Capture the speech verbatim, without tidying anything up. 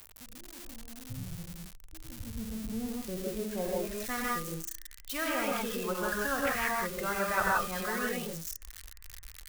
Julia and Kitty would look so attractive going about with tambourines.